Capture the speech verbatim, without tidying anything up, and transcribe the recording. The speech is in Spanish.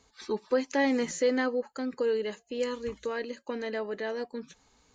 Sus puestas en escena buscan coreografías rituales con elaborada construcción.